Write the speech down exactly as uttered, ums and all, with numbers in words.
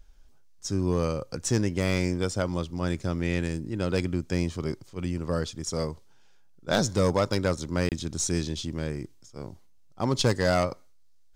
to uh, attend the game. That's how much money come in, and you know they can do things for the for the university. So that's dope. I think that was a major decision she made. So I'm gonna check her out.